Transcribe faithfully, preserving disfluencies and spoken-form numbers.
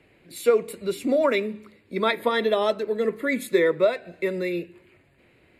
So t- this morning, you might find it odd that we're going to preach there, but in the